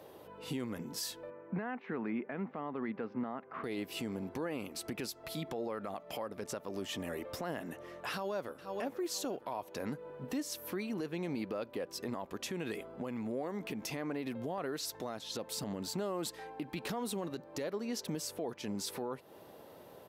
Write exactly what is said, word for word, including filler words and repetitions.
humans. Naturally, N-Fatherly does not crave human brains, because people are not part of its evolutionary plan. However, However, every so often, this free-living amoeba gets an opportunity. When warm, contaminated water splashes up someone's nose, it becomes one of the deadliest misfortunes for